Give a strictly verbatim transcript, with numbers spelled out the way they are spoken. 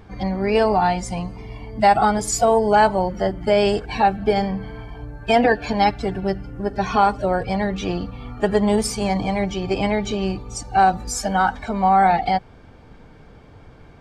and realizing that on a soul level that they have been interconnected with, with the Hathor energy, the Venusian energy, the energies of Sanat Kumara, and